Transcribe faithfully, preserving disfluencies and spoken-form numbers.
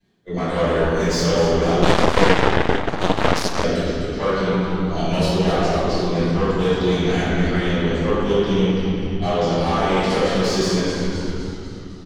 with my daughter, and so selected the person. Uh, most of the jobs I was doing work lifting, I had been trained with work lifting. I was an I A instructional assistant.